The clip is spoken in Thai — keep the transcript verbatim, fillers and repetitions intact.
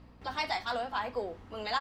แล้วใครจ่ายค่ารถไฟฟ้าให้กูมึงไหมล่ะ